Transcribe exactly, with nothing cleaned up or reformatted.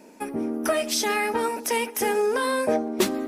Quick shower won't take too long.